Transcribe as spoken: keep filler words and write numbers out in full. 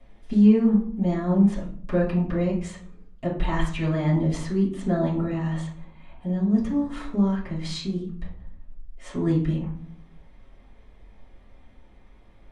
Few mounds of broken bricks, a pasture land of sweet-smelling grass, and a little flock of sheep sleeping.